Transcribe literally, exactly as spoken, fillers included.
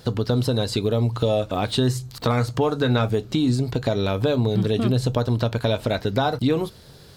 să putem să ne asigurăm că acest transport de navetism pe care îl avem în uh-huh. regiune se poate muta pe calea ferată. Dar eu nu